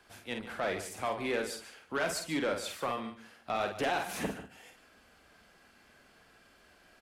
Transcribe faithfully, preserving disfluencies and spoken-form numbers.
in Christ, how he has rescued us from uh, death